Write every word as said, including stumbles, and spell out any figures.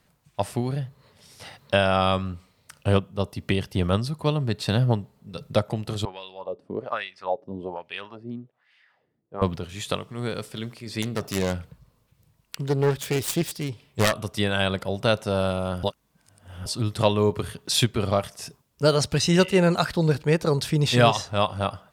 afvoeren. Um, ja, dat typeert die mens ook wel een beetje, hè? Want dat, dat komt er zo wel wat uit voor. Ah, je zal altijd zo wat beelden zien. Ja, we hebben er juist dan ook nog een filmpje gezien dat die... Uh, de North Face vijftig. Ja, dat die eigenlijk altijd uh, als ultraloper super hard... Ja, dat is precies dat hij in een achthonderd meter aan het finishen ja, is. Ja, ja.